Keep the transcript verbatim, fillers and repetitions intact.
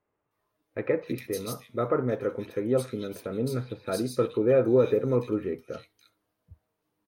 Aquest sistema va permetre aconseguir el finançament necessari per poder dur a terme el projecte.